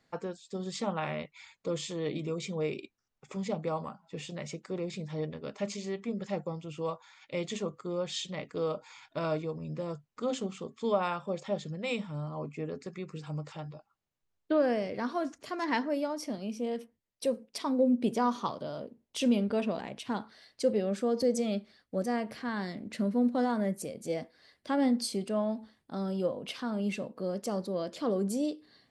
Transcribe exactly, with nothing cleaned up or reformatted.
都都是向来都是以流行为风向标嘛，就是哪些歌流行，他就那个，他其实并不太关注说，哎，这首歌是哪个呃有名的歌手所作啊，或者他有什么内涵啊，我觉得这并不是他们看的。对，然后他们还会邀请一些就唱功比较好的知名歌手来唱，就比如说最近我在看《乘风破浪的姐姐》，他们其中嗯有唱一首歌叫做《跳楼机》，